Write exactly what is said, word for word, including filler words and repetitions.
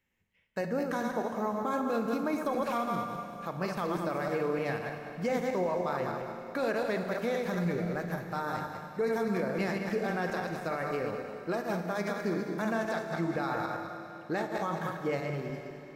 แต่ด้วยการปกครองบ้านเมืองที่ไม่ทรงธรรมทำให้ชาวอิสราเอลเนี่ยแยกตัวไปเกิดเป็นประเทศทางเหนือและทางใต้โดยทางเหนือเนี่ยคืออาณาจักรอิสราเอลและทางใต้ก็คืออาณาจักรยูดาห์และความขัดแย้งนี้